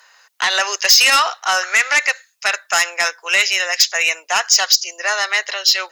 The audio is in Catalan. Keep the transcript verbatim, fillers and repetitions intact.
En la votació, el membre que pertanga al col·legi de l'expedientat s'abstindrà d'emetre el seu